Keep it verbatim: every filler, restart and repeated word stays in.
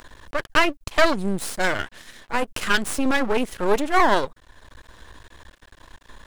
But I tell you, sir, I can't see my way through it at all."